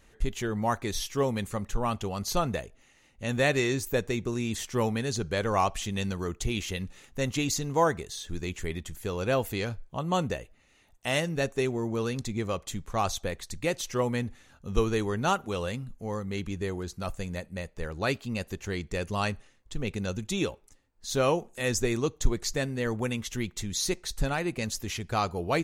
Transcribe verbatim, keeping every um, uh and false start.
pitcher Marcus Stroman from Toronto on Sunday, and that is that they believe Stroman is a better option in the rotation than Jason Vargas, who they traded to Philadelphia on Monday, and that they were willing to give up two prospects to get Stroman, though they were not willing, or maybe there was nothing that met their liking at the trade deadline, to make another deal. So, as they look to extend their winning streak to six tonight against the Chicago White